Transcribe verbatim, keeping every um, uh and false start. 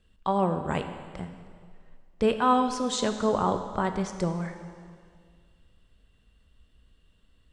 All right, then. They also shall go out by this door.